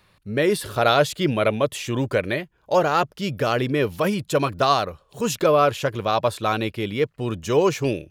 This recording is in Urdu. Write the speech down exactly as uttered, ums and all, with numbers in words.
میں اس خراش کی مرمت شروع کرنے اور آپ کی گاڑی میں وہی چمکدار، خوشگوار شکل واپس لانے کے لیے پرجوش ہوں!